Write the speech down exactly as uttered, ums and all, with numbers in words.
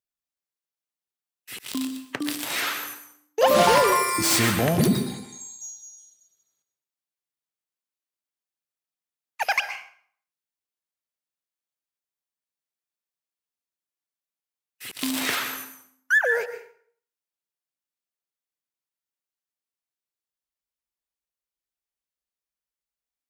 C'est bon?